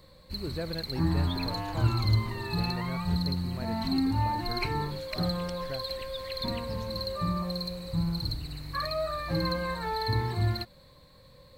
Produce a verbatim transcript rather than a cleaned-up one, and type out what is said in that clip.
He was evidently bent upon conquering, vain enough to think he might achieve it by virtue of his personal attraction.